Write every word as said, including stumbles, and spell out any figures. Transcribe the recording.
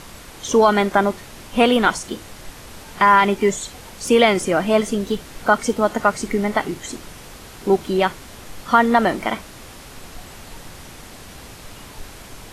Suomentanut Helinaski. Äänitys Silensio Helsinki kaksituhattakaksikymmentäyksi. Lukija Hanna Mönkärä.